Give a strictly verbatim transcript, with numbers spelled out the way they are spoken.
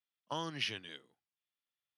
ingenue,